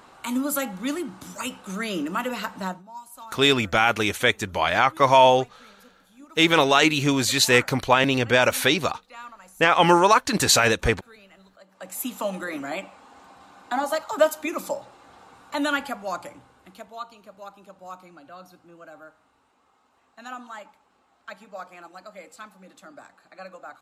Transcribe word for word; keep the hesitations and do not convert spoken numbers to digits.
And it was like really bright green. It might have had moss on it. Clearly badly affected by alcohol. Even a lady who was just there complaining about a fever. Now, I'm reluctant to say that people... Like seafoam green, right? And I was like, oh, that's beautiful. And then I kept walking. I kept walking, kept walking, kept walking. My dog's with me, whatever. And then I'm like, I keep walking, and I'm like, okay, it's time for me to turn back. I got to go back